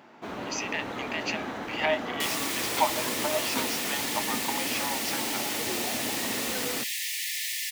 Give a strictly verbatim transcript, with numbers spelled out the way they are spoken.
You see that intention behind it is to spot the financial strength of a commercial sector.